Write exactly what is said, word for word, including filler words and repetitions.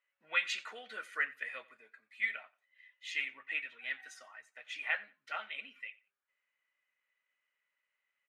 When she called her friend for help with her computer, she repeatedly emphasized that she hadn't done anything.